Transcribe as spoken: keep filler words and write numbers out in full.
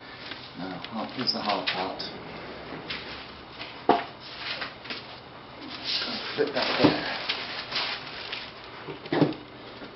Now, here's the hard part. Flip that there.